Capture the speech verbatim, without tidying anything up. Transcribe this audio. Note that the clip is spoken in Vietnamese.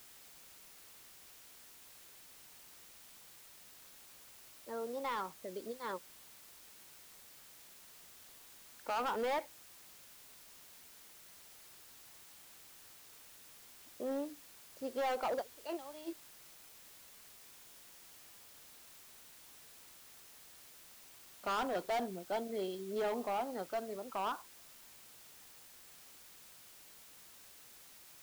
Đâu như nào? Chuẩn bị như nào? Có gạo nếp. Ừ. Thì cậu dạy chị cách nấu đi. Có nửa cân, nửa cân thì nhiều không có, nửa cân thì vẫn có.